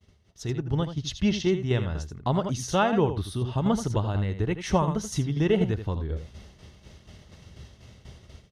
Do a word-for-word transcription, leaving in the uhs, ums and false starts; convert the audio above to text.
sayılı, buna hiçbir şey diyemezdim. Ama İsrail ordusu Hamas'ı bahane ederek şu anda sivilleri hedef alıyor.